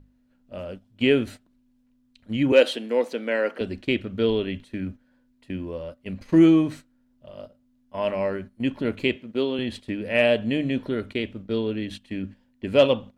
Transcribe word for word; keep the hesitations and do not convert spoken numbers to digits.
uh, give U S and North America the capability to to uh, improve uh, on our nuclear capabilities, to add new nuclear capabilities, to develop